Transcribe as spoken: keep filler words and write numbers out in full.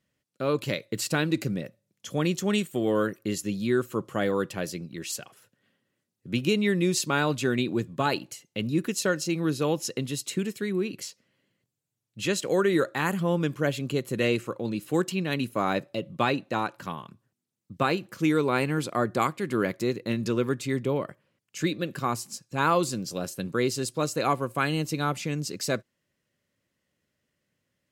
Okay, it's time to commit. twenty twenty-four is the year for prioritizing yourself. Begin your new smile journey with Byte, and you could start seeing results in just two to three weeks. Just order your at-home impression kit today for only fourteen ninety-five at byte dot com. Byte clear aligners are doctor-directed and delivered to your door. Treatment costs thousands less than braces, plus they offer financing options, except